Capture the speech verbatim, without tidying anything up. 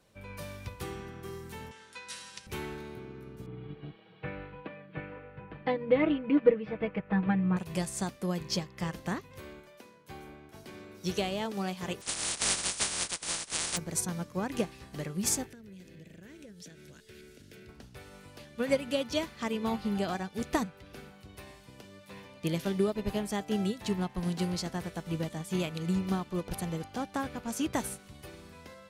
Anda rindu berwisata ke Taman Marga Satwa Jakarta? Jika ya, mulai hari bersama keluarga berwisata melihat beragam satwa. Mulai dari gajah, harimau hingga orang utan. Di level dua P P K M saat ini, jumlah pengunjung wisata tetap dibatasi yakni lima puluh persen dari total kapasitas.